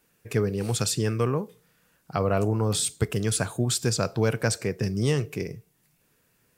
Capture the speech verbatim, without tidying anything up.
que veníamos haciéndolo. Habrá algunos pequeños ajustes a tuercas que tenían que,